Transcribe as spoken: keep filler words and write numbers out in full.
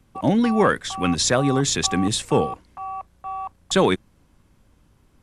only works when the cellular system is full. So if